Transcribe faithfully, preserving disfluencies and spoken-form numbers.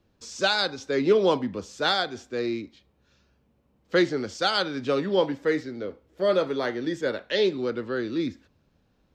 Side the stage. You don't want to be beside the stage, facing the side of the joint. You want to be facing the front of it, like at least at an angle at the very least.